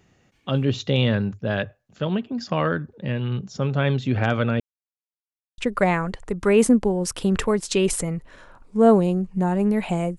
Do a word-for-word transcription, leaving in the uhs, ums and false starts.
understand that filmmaking's hard, and sometimes you have an idea. Ground, the brazen bulls came towards Jason, lowing, nodding their heads.